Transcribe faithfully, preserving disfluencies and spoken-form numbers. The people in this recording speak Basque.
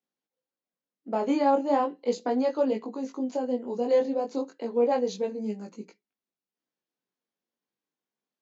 Badira, ordea, Espainiako lekuko hizkuntza den udalerri batzuk egoera desberdinengatik.